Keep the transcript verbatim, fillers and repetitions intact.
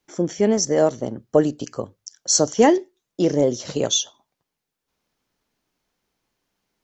Funciones de orden político, social y religioso.